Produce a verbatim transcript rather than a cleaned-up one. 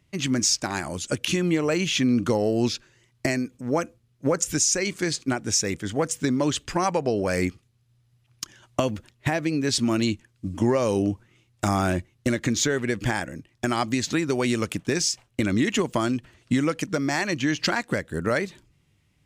management styles, accumulation goals, and what what's the safest, not the safest, what's the most probable way of having this money grow uh, in a conservative pattern. And obviously, the way you look at this in a mutual fund, you look at the manager's track record, right?